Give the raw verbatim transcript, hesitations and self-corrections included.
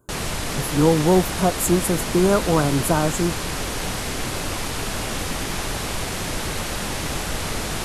If your wolf pet senses fear or anxiety,